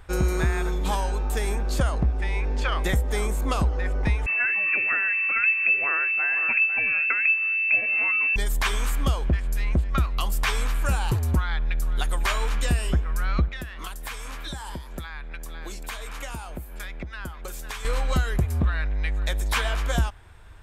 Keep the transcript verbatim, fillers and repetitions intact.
Whole team choke. This thing smoke. This thing smoke. I'm steam fried. Like a road game. My team fly. We take off. But still working. At the trap house.